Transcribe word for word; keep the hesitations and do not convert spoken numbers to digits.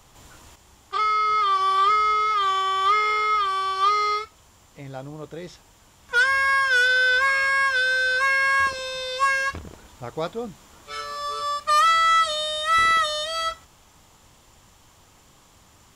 En la número tres. La cuatro.